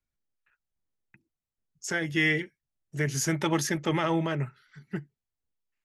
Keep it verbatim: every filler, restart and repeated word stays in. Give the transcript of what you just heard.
O sea que del sesenta por ciento más humanos.